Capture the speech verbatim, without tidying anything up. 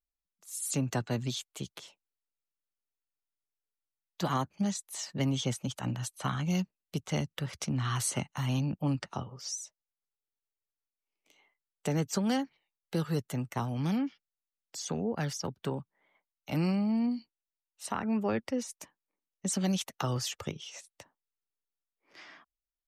sind dabei wichtig. Du atmest, wenn ich es nicht anders sage, bitte durch die Nase ein und aus. Deine Zunge berührt den Gaumen, so als ob du N sagen wolltest, es aber nicht aussprichst.